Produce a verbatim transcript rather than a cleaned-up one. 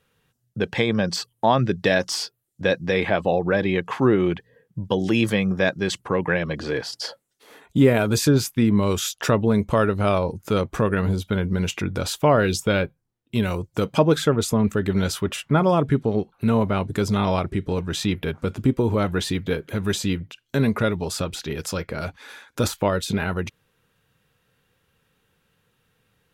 the payments on the debts that they have already accrued, believing that this program exists. Yeah, this is the most troubling part of how the program has been administered thus far, is that, you know, the public service loan forgiveness, which not a lot of people know about because not a lot of people have received it, but the people who have received it have received an incredible subsidy. It's like a, thus far, it's an average